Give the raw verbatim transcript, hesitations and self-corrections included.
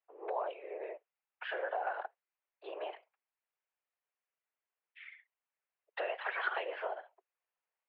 我与之的一面。对，它是黑色的。